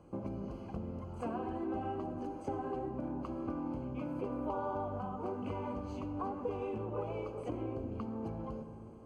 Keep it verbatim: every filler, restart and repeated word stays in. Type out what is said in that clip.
Time after time, if you fall, I will get you. I'll be waiting.